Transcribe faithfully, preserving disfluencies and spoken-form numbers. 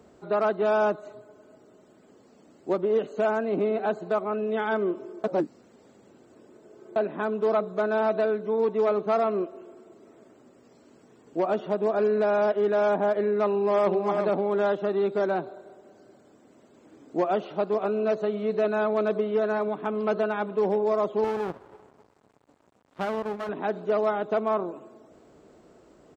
درجات وبإحسانه أسبغ النعم. الحمد ربنا ذا الجود والكرم، وأشهد أن لا إله إلا الله وحده لا شريك له، وأشهد أن سيدنا ونبينا محمدًا عبده ورسوله، خير من حج واعتمر،